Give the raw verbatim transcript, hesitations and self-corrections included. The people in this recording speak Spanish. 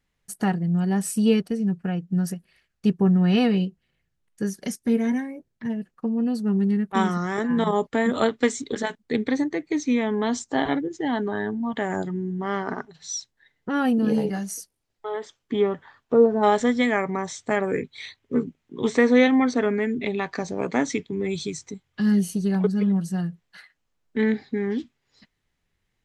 tarde, no a las siete sino por ahí, no sé, tipo nueve. Entonces, esperar a ver, a ver cómo nos va mañana con ese Ah, plan. no, pero ah, pues, sí, o sea, ten presente que si van más tarde se van a demorar más. Ay, no Y ahí digas. más peor, pues o sea, vas a llegar más tarde. U- Ustedes hoy almorzaron en, en la casa, ¿verdad? Sí, tú me dijiste. Ay, sí, llegamos a almorzar. Ujú.